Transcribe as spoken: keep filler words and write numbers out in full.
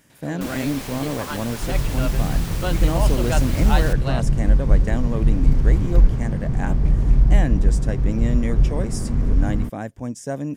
F M and in Toronto at one oh six point five. You can also listen anywhere across Canada by downloading the Radio Canada app and just typing in your choice, either ninety-five point seven